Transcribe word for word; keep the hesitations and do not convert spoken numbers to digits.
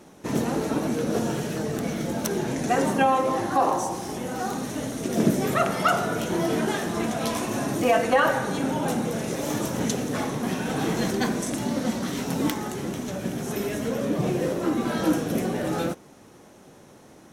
Venstre fast. Lediga.